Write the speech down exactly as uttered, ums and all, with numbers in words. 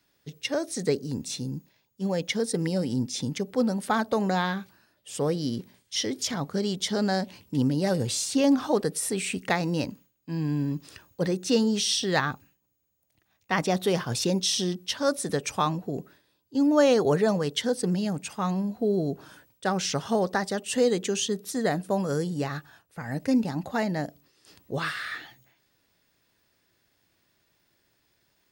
车子的引擎，因为车子没有引擎就不能发动了啊。所以吃巧克力车呢，你们要有先后的次序概念。嗯，我的建议是啊，大家最好先吃车子的窗户，因为我认为车子没有窗户，到时候大家吹的就是自然风而已啊，反而更凉快呢。哇！